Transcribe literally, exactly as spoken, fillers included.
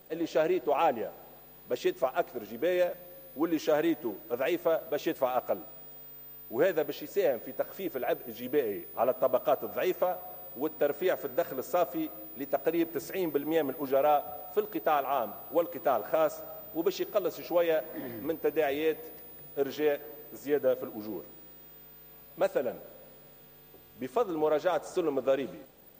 اللي شهريته عالية باش يدفع أكثر جباية، واللي شهريته ضعيفة باش يدفع أقل، وهذا باش يساهم في تخفيف العبء الجبائي على الطبقات الضعيفة والترفيع في الدخل الصافي لتقريب تسعين بالمئة من الأجراء في القطاع العام والقطاع الخاص، وباش يقلص شوية من تداعيات إرجاء زيادة في الأجور. مثلا بفضل مراجعة السلم الضريبي